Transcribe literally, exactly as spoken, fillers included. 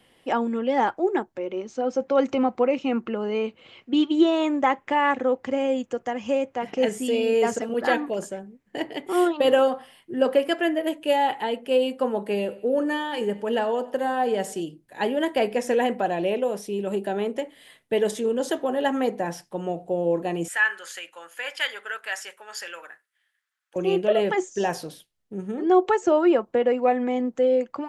Y a uno le da una pereza, o sea, todo el tema, por ejemplo, de vivienda, carro, crédito, tarjeta, que sí, Sí, la son muchas aseguranza. cosas. Ay, no. Pero lo que hay que aprender es que ha- hay que ir como que una y después la otra y así. Hay unas que hay que hacerlas en paralelo, sí, lógicamente, pero si uno se pone las metas como co- organizándose y con fecha, yo creo que así es como se logra, Sí, pero poniéndole pues, plazos. Ujú. no, pues obvio, pero igualmente, como